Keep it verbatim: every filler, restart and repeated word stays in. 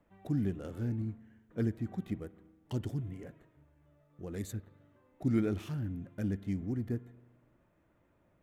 كل الأغاني التي كتبت قد غنيت، وليست كل الألحان التي ولدت